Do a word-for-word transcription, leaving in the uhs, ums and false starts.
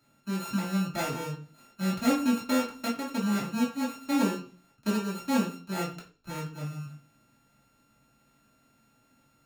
He smiled brightly. My place is full such as not make us fully, but it was his like person.